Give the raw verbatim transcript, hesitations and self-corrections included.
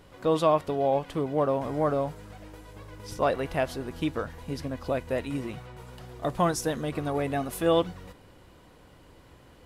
goes off the wall to Eduardo. Eduardo slightly taps to the keeper. He's going to collect that easy. Our opponents start making their way down the field.